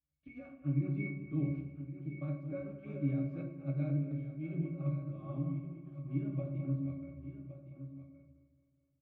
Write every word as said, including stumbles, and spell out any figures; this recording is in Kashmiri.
شیعہ انگریزی دوست تہٕ پتہٕ کن چہِ ریاست آزاد کشمیٖر ہُنٛد اکھ گام امیٖنابادی منٛز پکان